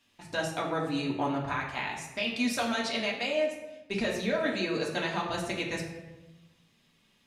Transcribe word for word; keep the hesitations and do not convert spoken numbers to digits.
us a review on the podcast. Thank you so much in advance, because your review is going to help us to get this